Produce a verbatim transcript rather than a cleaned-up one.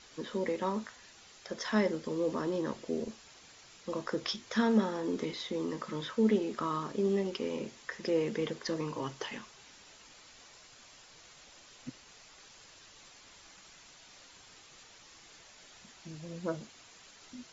소리랑 기타 차이도 너무 많이 나고 뭔가 그 기타만 낼 수 있는 그런 소리가 있는 게 그게 매력적인 것 같아요. 음.